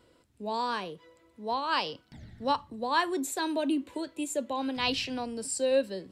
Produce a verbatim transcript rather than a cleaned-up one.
Why? Why? What? Why would somebody put this abomination on the servers?